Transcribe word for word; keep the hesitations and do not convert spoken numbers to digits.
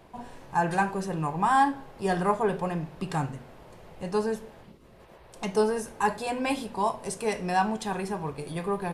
al blanco es el normal y al rojo le ponen picante. Entonces, entonces aquí en México es que me da mucha risa porque yo creo que